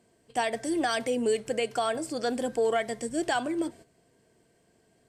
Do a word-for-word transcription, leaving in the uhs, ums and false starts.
தடுத்து நாட்டை மீட்பதற்கான சுதந்திர போராட்டத்துக்கு தமிழ் மக்கள்